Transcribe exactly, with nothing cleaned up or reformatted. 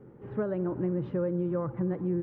thrilling opening the show in New York, and that you